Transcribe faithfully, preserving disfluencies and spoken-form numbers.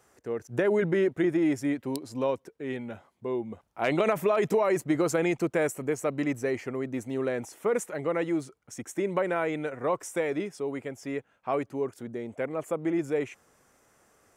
They will be pretty easy to slot in. Boom. I'm gonna fly twice because I need to test the stabilization with this new lens. First, I'm gonna use sixteen by nine Rocksteady so we can see how it works with the internal stabilization.